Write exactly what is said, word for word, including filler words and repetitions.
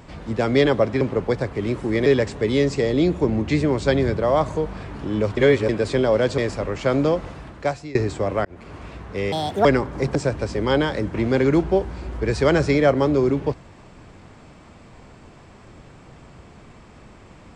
Y también a partir de propuestas que el INJU viene de la experiencia del INJU en muchísimos años de trabajo, los tirones de orientación laboral se están desarrollando casi desde su arranque. Eh, bueno, esta es esta semana el primer grupo, pero se van a seguir armando grupos.